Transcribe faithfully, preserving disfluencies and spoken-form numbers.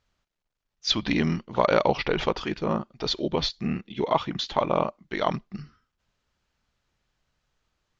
Zudem war er auch Stellvertreter des obersten Joachimsthaler Beamten.